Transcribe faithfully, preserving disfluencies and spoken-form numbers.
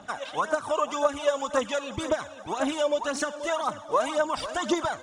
وتخرج وهي متجلببة وهي متسترة وهي محتجبة.